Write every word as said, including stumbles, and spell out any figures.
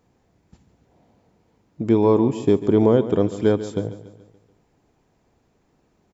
белоруссия прямая трансляция